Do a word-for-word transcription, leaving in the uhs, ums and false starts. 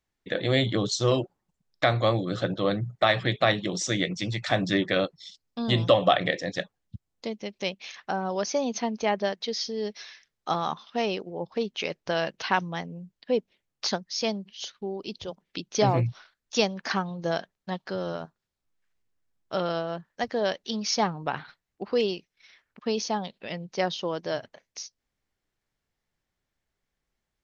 的，因为有时候钢管舞很多人戴会戴有色眼镜去看这个运嗯。动吧，应该这样讲。对对对，呃，我现在参加的就是呃会，我会觉得他们会呈现出一种比较嗯哼，健康的那个呃那个印象吧，不会不会像人家说的